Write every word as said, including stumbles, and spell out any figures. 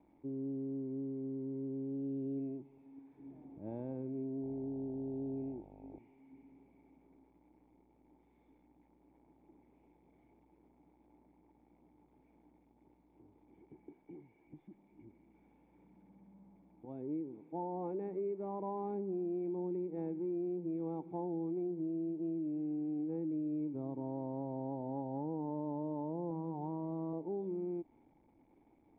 آمين. وإذ قال إبراهيم لأبيه وقومه إنني براء